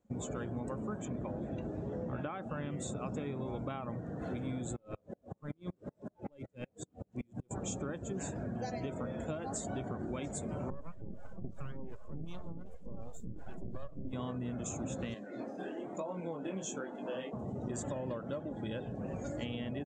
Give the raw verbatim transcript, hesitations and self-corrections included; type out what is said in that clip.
demonstrate one of our friction calls. Our diaphragms, I'll tell you a little about them. We use uh, premium latex. We use different stretches, different cuts, different weights of rubber. We'll come with premium for beyond the industry standard. The call I'm going to demonstrate today is called our double bit, and it's